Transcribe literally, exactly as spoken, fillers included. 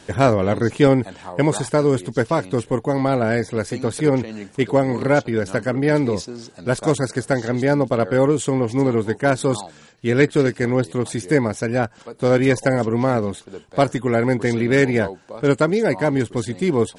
Viajado a la región, hemos estado estupefactos por cuán mala es la situación y cuán rápido está cambiando. Las cosas que están cambiando para peor son los números de casos y el hecho de que nuestros sistemas allá todavía están abrumados, particularmente en Liberia. Pero también hay cambios positivos.